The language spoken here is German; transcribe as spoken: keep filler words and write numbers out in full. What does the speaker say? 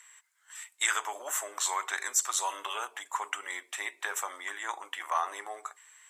Ihre Berufung sollte insbesondere die Kontinuität der Familie und die Wahrnehmung